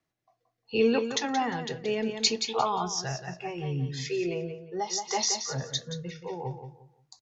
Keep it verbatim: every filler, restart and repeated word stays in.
He looked around at the empty plaza again, feeling less desperate than before.